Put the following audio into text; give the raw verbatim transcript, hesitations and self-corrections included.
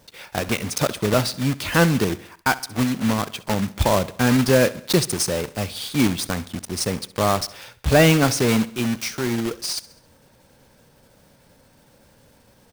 uh, get in touch with us, you can do at We March On Pod. And uh, just to say a huge thank you to the Saints Brass, playing us in in true